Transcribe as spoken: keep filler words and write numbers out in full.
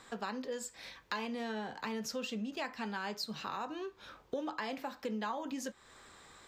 relevant ist, eine, einen Social-Media-Kanal zu haben, um einfach genau diese